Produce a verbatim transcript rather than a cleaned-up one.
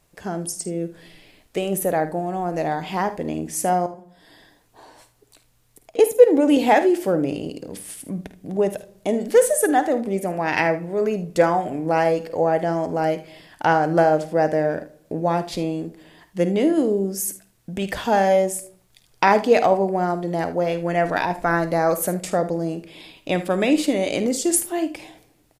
comes to things that are going on, that are happening. So it's been really heavy for me with, and this is another reason why I really don't like, or I don't like, uh, love rather, watching the news, because I get overwhelmed in that way whenever I find out some troubling information. And it's just like,